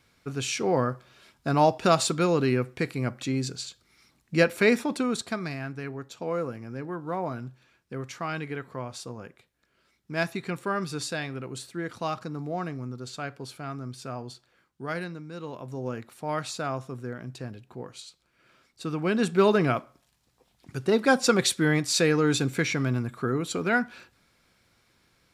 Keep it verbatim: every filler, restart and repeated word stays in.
of the shore and all possibility of picking up Jesus. Yet faithful to his command, they were toiling and they were rowing. They were trying to get across the lake. Matthew confirms this, saying that it was three o'clock in the morning when the disciples found themselves right in the middle of the lake, far south of their intended course. So the wind is building up, but they've got some experienced sailors and fishermen in the crew, so they're